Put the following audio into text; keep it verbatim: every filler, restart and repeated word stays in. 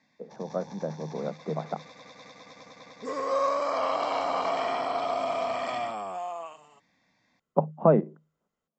紹介みたいなことをやってました。あ、はい。